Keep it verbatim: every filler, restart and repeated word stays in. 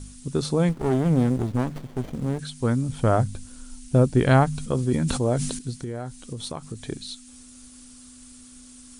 But this link or union does not sufficiently explain the fact that the act of the intellect is the act of Socrates.